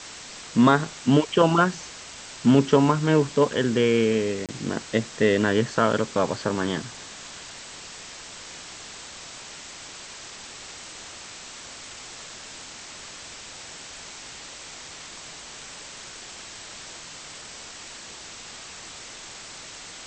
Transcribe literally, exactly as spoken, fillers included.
Más, mucho más, mucho más me gustó el de na- este, nadie sabe lo que va a pasar mañana.